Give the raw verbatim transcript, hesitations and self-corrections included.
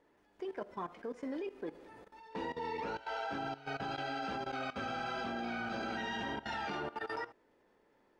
Think of particles in a liquid.